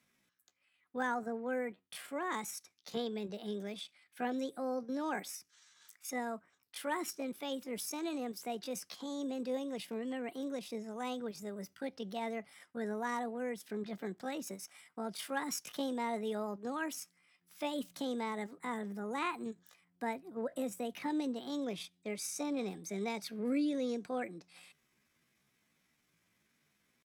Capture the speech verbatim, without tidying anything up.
Well, the word trust came into English from the Old Norse. So trust and faith are synonyms. They just came into English. Remember, English is a language that was put together with a lot of words from different places. Well, trust came out of the Old Norse. Faith came out of out of the Latin. But as they come into English, they're synonyms, and that's really important.